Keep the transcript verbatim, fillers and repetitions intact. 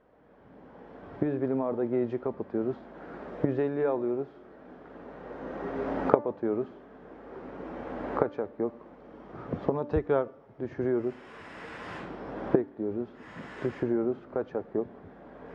yüz milibarda gauge'i kapatıyoruz. yüz elliyi alıyoruz. Kapatıyoruz. Kaçak yok. Sonra tekrar düşürüyoruz. Bekliyoruz. Düşürüyoruz. Kaçak yok.